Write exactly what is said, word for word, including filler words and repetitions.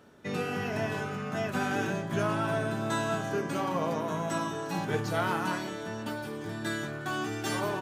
The time